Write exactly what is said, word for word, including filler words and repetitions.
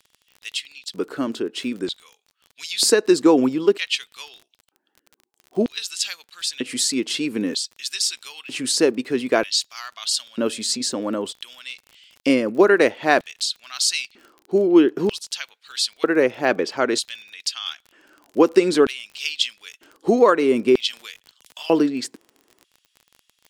that you need to become to achieve this goal. When you set this goal, when you look at your goal, who is the type of person that you see achieving this? Is this a goal that you set because you got inspired by someone else? You see someone else doing it? And what are their habits? When I say who, who's the type of person, what are their habits? How are they spending their time? What things are they engaging with? Who are they engaging with? All of these,